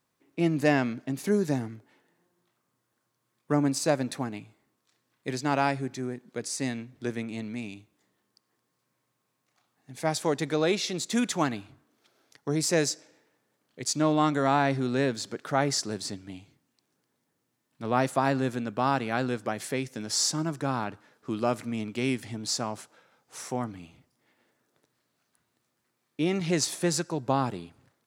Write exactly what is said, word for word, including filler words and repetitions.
in them and through them. Romans seven twenty. It is not I who do it, but sin living in me. And fast forward to Galatians two twenty, where he says, it's no longer I who lives, but Christ lives in me. The life I live in the body, I live by faith in the Son of God who loved me and gave himself for me. In his physical body,